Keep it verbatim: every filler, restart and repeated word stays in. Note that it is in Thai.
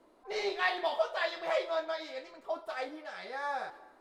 นี่ไงบอกเข้าใจยังไม่ให้เงินมาอีกอันนี้มันเข้าใจที่ไหนอะ